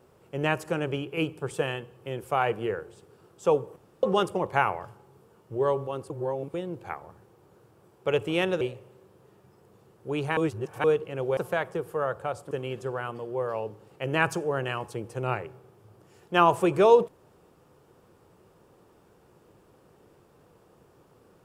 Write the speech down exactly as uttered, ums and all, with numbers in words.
and that's going to be eight percent in five years. So world wants more power. World wants world wind power. But at the end of the day, we have to do it in a way that's effective for our customer needs around the world, and that's what we're announcing tonight. Now, if we go